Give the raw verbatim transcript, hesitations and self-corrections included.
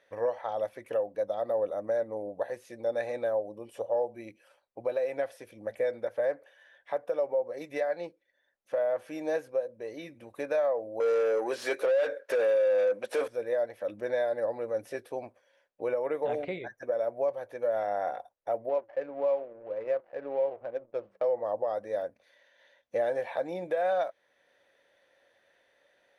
بالراحة على فكرة والجدعنة والأمان، وبحس إن أنا هنا ودول صحابي، وبلاقي نفسي في المكان ده، فاهم؟ حتى لو بقوا بعيد يعني. ففي ناس بقت بعيد وكده و- والذكريات آه، بتفضل يعني في قلبنا، يعني عمري ما نسيتهم. ولو رجعوا اكيد. هتبقى الأبواب هتبقى أبواب حلوة وأيام حلوة، وهنفضل سوا مع بعض يعني. يعني الحنين ده